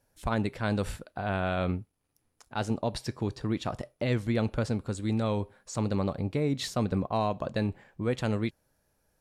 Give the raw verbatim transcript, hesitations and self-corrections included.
find it kind of um, as an obstacle to reach out to every young person, because we know some of them are not engaged, some of them are, but then we're trying to reach